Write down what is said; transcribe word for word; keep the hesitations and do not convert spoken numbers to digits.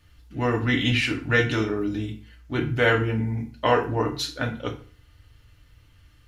were reissued regularly with varying artworks and